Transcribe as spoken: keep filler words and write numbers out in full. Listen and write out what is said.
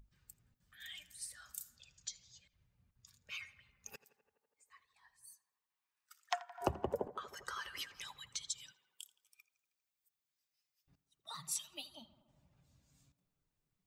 I'm so into you. Marry me. Is that a yes? Avocado, you know what to do. Sponsor me.